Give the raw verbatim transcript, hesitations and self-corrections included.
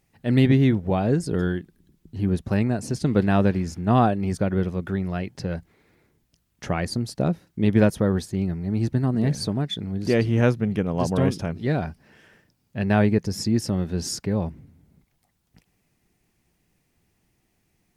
And maybe he was, or he was playing that system, but now that he's not, and he's got a bit of a green light to try some stuff, maybe that's why we're seeing him. I mean, he's been on the yeah. ice so much, and we just yeah, he has been getting a lot more ice time. Yeah, and now you get to see some of his skill.